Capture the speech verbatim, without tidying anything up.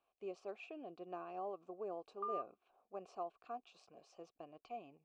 the assertion and denial of the will to live when self-consciousness has been attained.